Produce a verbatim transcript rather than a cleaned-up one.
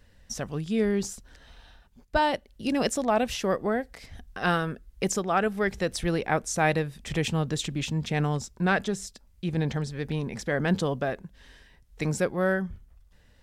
several years. But, you know, it's a lot of short work. Um, it's a lot of work that's really outside of traditional distribution channels, not just even in terms of it being experimental, but things that were